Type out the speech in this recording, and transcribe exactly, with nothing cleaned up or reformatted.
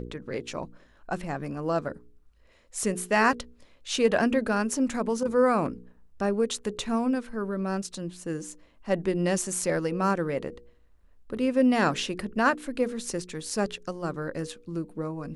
suspected Rachel of having a lover. Since that, she had undergone some troubles of her own, by which the tone of her remonstrances had been necessarily moderated. But even now she could not forgive her sister such a lover as Luke Rowan.